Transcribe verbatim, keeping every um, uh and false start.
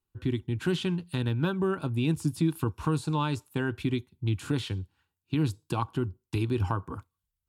Therapeutic Nutrition and a member of the Institute for Personalized Therapeutic Nutrition. Here's Doctor David Harper.